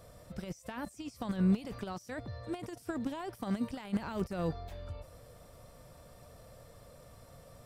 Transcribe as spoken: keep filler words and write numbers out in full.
Prestaties van een middenklasser met het verbruik van een kleine auto.